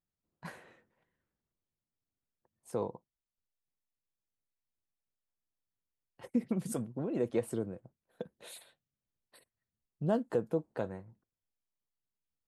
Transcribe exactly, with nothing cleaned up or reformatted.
そう。そう、僕無理な気がするんだよ。なんかどっかね。